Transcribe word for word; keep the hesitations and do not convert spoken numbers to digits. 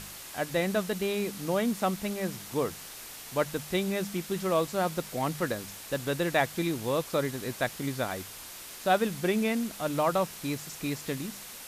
at the end of the day, knowing something is good. But the thing is, people should also have the confidence that whether it actually works or it is, it's actually a hype. So I will bring in a lot of case, case studies